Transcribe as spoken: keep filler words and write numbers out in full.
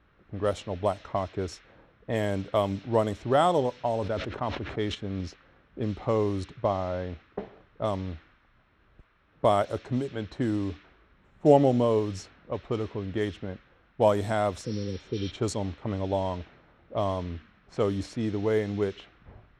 Congressional Black Caucus, and um, running throughout all, all of that, the complications imposed by, um, by a commitment to formal modes of political engagement while you have someone like Shirley Chisholm coming along. Um, so you see the way in which